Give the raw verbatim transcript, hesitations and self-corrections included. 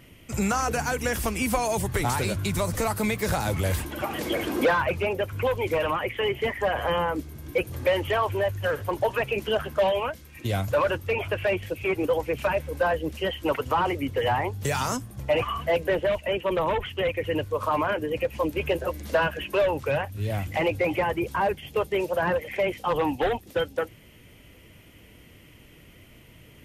Na de uitleg van Ivo over Pinksteren. Ah, iets wat krakkemikkige uitleg. Ja, ik denk dat klopt niet helemaal. Ik zal je zeggen, uh, ik ben zelf net uh, van opwekking teruggekomen. Ja. Daar wordt het Pinksterfeest gevierd met ongeveer vijftigduizend christenen op het Walibi-terrein. Ja. En ik, ik ben zelf een van de hoofdsprekers in het programma, dus ik heb van het weekend ook daar gesproken. Ja. En ik denk, ja, die uitstorting van de Heilige Geest als een wond, dat... dat